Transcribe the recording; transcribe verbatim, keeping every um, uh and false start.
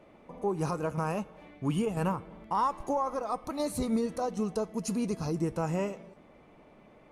आपको याद रखना है वो ये है ना, आपको अगर अपने से मिलता जुलता कुछ भी दिखाई देता है